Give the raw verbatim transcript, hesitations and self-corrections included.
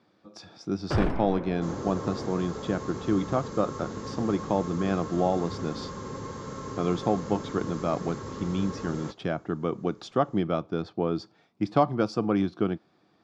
So this is Saint Paul again, First Thessalonians chapter two. He talks about somebody called the man of lawlessness. Now there's whole books written about what he means here in this chapter, but what struck me about this was he's talking about somebody who's going to